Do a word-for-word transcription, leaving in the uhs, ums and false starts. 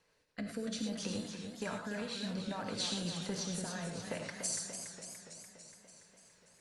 Unfortunately, the operation did not achieve the desired effects.